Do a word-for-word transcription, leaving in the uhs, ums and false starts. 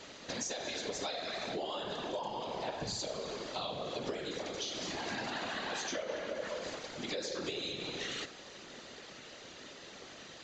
Except this was like one long episode of The Brady Bunch. That's true. Because for me,